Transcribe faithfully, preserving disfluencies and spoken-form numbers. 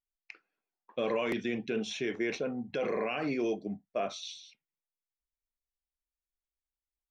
Yr oeddynt yn sefyll yn dyrau o gwmpas.